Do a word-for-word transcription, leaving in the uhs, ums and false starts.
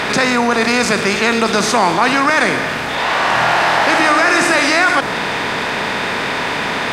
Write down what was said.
Tell you what it is at the end of the song. Are you ready? If you're ready, say yeah. But